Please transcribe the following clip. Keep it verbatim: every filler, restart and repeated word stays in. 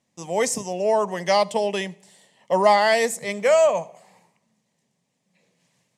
The voice of the Lord when God told him, arise and go.